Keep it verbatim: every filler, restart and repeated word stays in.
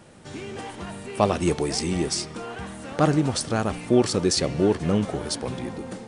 Falaria poesias para lhe mostrar a força desse amor não correspondido.